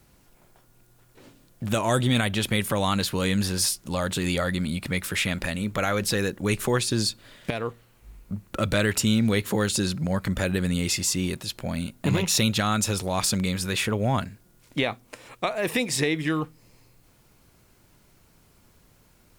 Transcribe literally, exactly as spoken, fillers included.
the argument I just made for Alondes Williams is largely the argument you can make for Champagnie, but I would say that Wake Forest is better, a better team. Wake Forest is more competitive in the A C C at this point, and mm-hmm. like Saint John's has lost some games that they should have won. Yeah, uh, I think Xavier.